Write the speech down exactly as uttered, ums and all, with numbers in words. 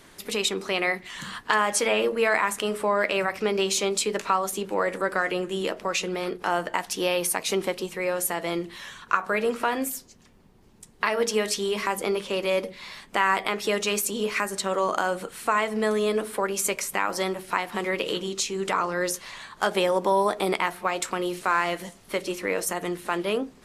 Transportation planner. Uh, today we are asking for a recommendation to the policy board regarding the apportionment of F T A section fifty-three oh seven operating funds. Iowa D O T has indicated that M P O J C has a total of five million forty-six thousand five hundred eighty-two dollars available in F Y twenty-five fifty-three oh seven funding.